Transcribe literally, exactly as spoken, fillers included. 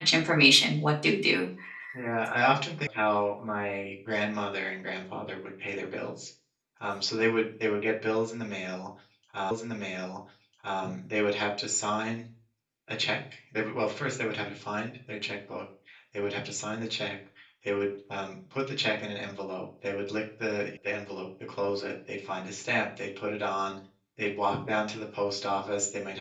much information, what do do? Yeah, I often think how my grandmother and grandfather would pay their bills. Um, so they would they would get bills in the mail, uh, bills in the mail. Um, they would have to sign a check. They would, well, first they would have to find their checkbook. They would have to sign the check. They would um, put the check in an envelope. They would lick the, the envelope to close it. They'd find a stamp. They'd put it on. They'd walk down to the post office. They might